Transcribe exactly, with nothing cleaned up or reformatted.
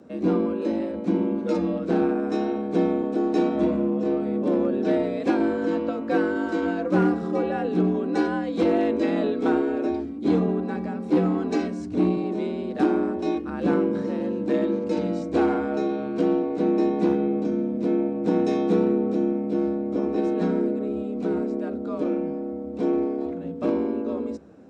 No le pudo dar. Hoy volverá a tocar bajo la luna y en el mar, y una canción escribirá al ángel del cristal. Con mis lágrimas de alcohol repongo mis